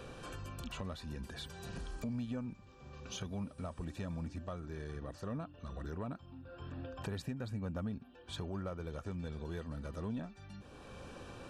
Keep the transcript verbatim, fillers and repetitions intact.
son las siguientes. Un millón, según la Policía Municipal de Barcelona, la Guardia Urbana. trescientos cincuenta mil, según la Delegación del Gobierno en Cataluña.